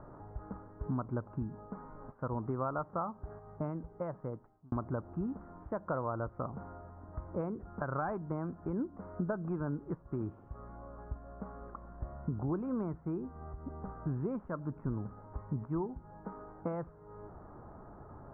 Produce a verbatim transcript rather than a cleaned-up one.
मतलब कि सरौंदे वाला सा, एंड एस एच मतलब कि चक्कर वाला सा, and write them in the given space. गोले में से वे शब्द चुनो जो एस